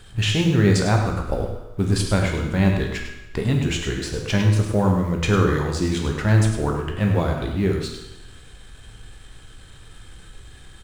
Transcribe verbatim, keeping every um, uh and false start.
Machinery is applicable, with this special advantage, to industries that change the form of materials easily transported and widely used.